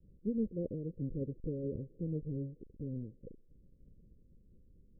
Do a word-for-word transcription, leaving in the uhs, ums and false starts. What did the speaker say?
Witness let Anderson tell the story of some of his experiences.